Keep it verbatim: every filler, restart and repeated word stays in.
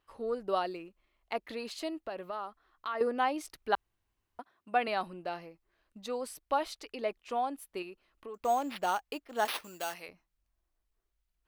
ਖੋਲ ਦੁਆਲੇ ਐਕ੍ਰੇਸ਼ਨ ਪ੍ਰਵਾਹ ਆਇਓਨਾਈਜ਼ਡ ਪਲਾਜ਼ਮਾ ਬਣਿਆ ਹੁੰਦਾ ਹੈ, ਜੋ ਸਪੱਸ਼ਟ ਇਲੈਕਟ੍ਰੌਨਜ਼ ਤੇ ਪ੍ਰੋਟੋਨਜ਼ ਦਾ ਇੱਕ ਰੱਥ ਹੁੰਦਾ ਹੈ।